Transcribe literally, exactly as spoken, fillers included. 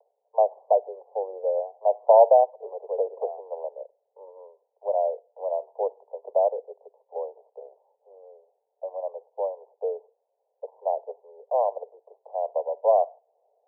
my, my being fully there. My fallback is to say pushing the limit. Mm-hmm. When, I, when I'm forced to think about it, it's exploring the space. Mm. And when I'm exploring the space, it's not just me, oh, I'm going to beat this time, blah, blah, blah.